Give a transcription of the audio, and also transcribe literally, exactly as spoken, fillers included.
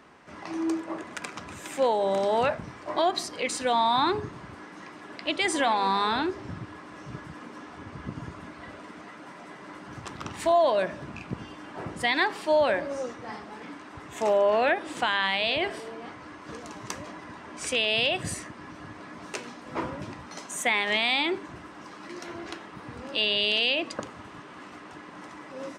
four. Oops, it's wrong. It is wrong. Four. Zainab, four. Four, five, six, seven, eight,